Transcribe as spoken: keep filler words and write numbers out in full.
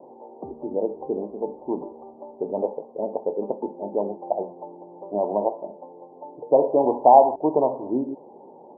fizeram diferenças absurdas, chegando a sessenta, setenta por cento em alguns casos, em algumas ações. Espero que tenham gostado, curta nossos vídeos.